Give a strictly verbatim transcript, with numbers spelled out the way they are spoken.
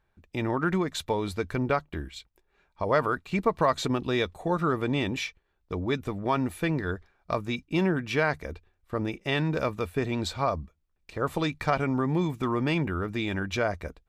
in order to expose the conductors. However, keep approximately a quarter of an inch, the width of one finger, of the inner jacket from the end of the fittings hub. Carefully cut and remove the remainder of the inner jacket.